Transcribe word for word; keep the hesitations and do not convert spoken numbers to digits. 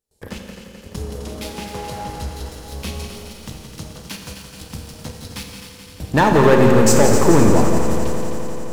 Now we're ready to install the cooling block.